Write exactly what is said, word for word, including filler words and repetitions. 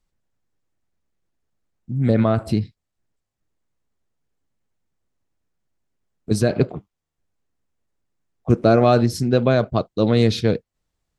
Memati. Özellikle Kurtlar Vadisi'nde baya patlama yaşa